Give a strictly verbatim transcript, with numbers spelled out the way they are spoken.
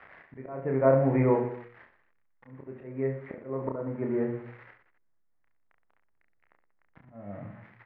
बेकार से बेकार मूवी हो, उनको तो चाहिए कैटलॉग बढ़ाने के लिए। हाँ